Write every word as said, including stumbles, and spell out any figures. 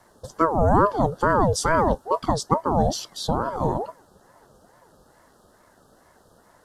The world had fallen silent because the boys saw him.